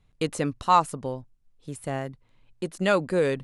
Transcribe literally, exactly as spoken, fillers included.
"It's impossible," he said. "It's no good.